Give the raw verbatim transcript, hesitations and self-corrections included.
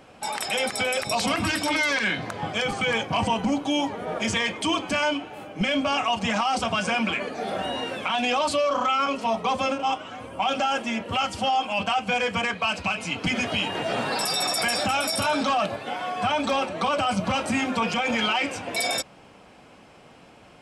Efe Ofobuku is a two-term member of the House of Assembly, and he also ran for governor under the platform of that very, very bad party, P D P. But thank, thank God, thank God, God has brought him to join the light.